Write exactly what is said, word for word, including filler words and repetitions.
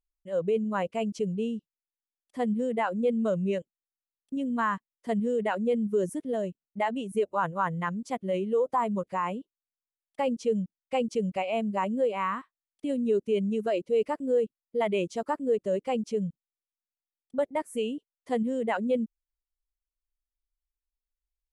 ở bên ngoài canh chừng đi. Thần hư đạo nhân mở miệng. Nhưng mà, thần hư đạo nhân vừa dứt lời, đã bị Diệp Oản Oản nắm chặt lấy lỗ tai một cái. Canh chừng, canh chừng cái em gái ngươi á, tiêu nhiều tiền như vậy thuê các ngươi, là để cho các ngươi tới canh chừng. Bất đắc dĩ, thần hư đạo nhân